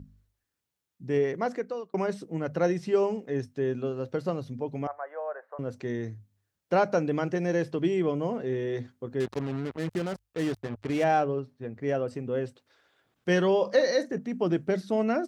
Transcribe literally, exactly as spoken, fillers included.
De, más que todo, como es una tradición, este, los- las personas un poco más mayores son las que tratan de mantener esto vivo, ¿no? Eh, porque como me- mencionas, ellos se han criado, se han criado haciendo esto. Pero e- este tipo de personas